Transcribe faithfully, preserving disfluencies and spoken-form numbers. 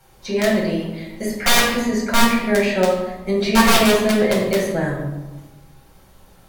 Christianity, this practice is controversial in Judaism and Islam.